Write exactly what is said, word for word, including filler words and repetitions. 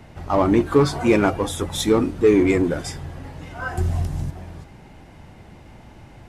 abanicos y en la construcción de viviendas.